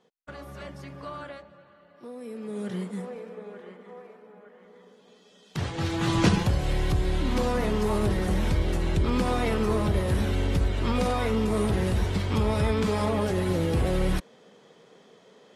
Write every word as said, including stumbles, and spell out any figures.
Mój amore, mój amore, mój amore, mój amore, mój amore.